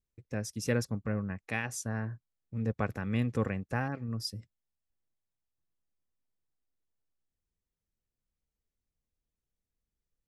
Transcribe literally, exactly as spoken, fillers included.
metas? ¿Quisieras comprar una casa, un departamento, rentar? No sé.